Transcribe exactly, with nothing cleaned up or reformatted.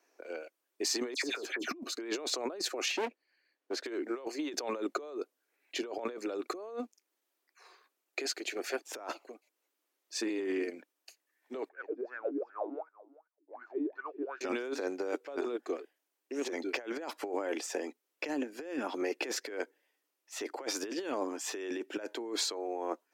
Euh, et c'est magnifique, ça fait flou, parce que les gens sont là, ils se font chier, parce que leur vie étant l'alcool, tu leur enlèves l'alcool, qu'est-ce que tu vas faire de ça, quoi? C'est... Donc, ne pas de l'alcool. C'est un calvaire pour elle, c'est un calvaire, mais qu'est-ce que... C'est quoi ce délire? C'est, les plateaux sont...